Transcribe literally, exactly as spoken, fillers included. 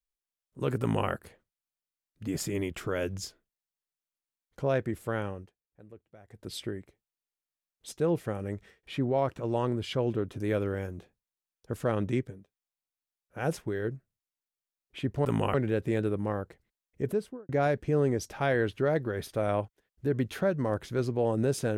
Look at the mark. Do you see any treads? Calliope frowned and looked back at the streak. Still frowning, she walked along the shoulder to the other end. Her frown deepened. That's weird. She pointed at the end of the mark. If this were a guy peeling his tires drag race style, there'd be tread marks visible on this end